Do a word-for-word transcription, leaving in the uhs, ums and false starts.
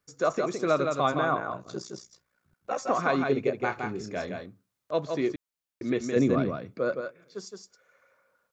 I think we still had a timeout. Just, just that's not how you're going to get back in this game. Obviously, it missed anyway, but just, just